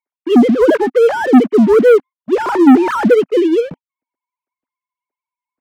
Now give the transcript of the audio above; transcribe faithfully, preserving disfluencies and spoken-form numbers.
இந்த நூலகத்தை ஆரம்பிக்கும் போது யாருமே ஆதரிக்கலையே.